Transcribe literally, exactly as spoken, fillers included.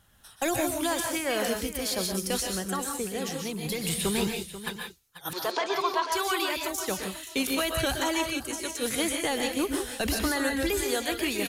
Alors on vous l'a assez euh, répété, chers auditeurs, ce matin, c'est la journée mondiale du sommeil. On vous a pas dit de repartir au lit, attention. Il faut être à l'écoute et surtout rester avec nous, puisqu'on a le plaisir d'accueillir